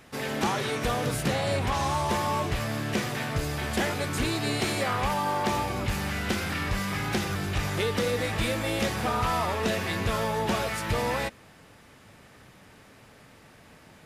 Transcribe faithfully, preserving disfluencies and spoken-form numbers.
Are you gonna stay home? Turn the T V on. Hey baby, give me a call, let me know what's going on.